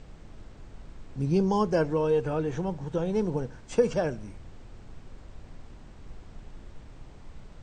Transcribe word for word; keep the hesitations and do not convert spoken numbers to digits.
میگیم ما در رعایت حال شما کوتاهی نمی‌کنیم. چه کردی؟